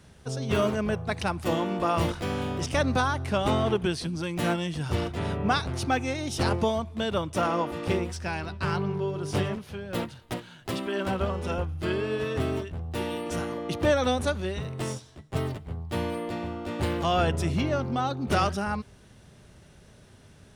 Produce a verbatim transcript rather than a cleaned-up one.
Das ist ein Junge mit ner Klampe im Bauch. Ich kenn ein paar Akkorde, bisschen singen kann ich auch. Manchmal geh ich ab und mitunter auf den Keks. Keine Ahnung, wo das hinführt. Ich bin halt unterwegs. Ich bin halt unterwegs. Heute hier und morgen dort haben.